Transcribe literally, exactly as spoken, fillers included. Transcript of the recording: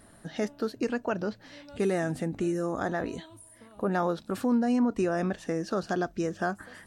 gestos y recuerdos que le dan sentido a la vida. Con la voz profunda y emotiva de Mercedes Sosa, la pieza